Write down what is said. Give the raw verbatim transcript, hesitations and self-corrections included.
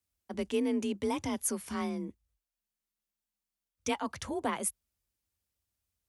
beginnen die Blätter zu fallen. Der Oktober ist